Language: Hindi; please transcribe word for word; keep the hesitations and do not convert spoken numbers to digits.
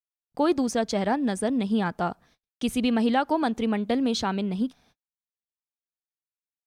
कोई दूसरा चेहरा नजर नहीं आता। किसी भी महिला को मंत्रिमंडल में शामिल नहीं